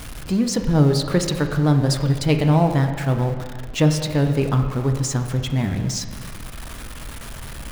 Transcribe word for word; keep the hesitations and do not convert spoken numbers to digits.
Do you suppose Christopher Columbus would have taken all that trouble just to go to the opera with the Selfridge Marys?